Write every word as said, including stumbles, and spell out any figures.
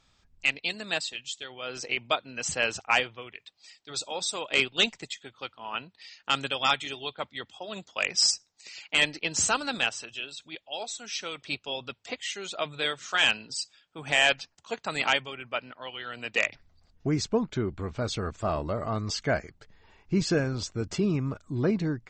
And in the message, there was a button that says, I voted. There was also a link that you could click on um, that allowed you to look up your polling place. And in some of the messages, we also showed people the pictures of their friends who had clicked on the I voted button earlier in the day. We spoke to Professor Fowler on Skype. He says the team later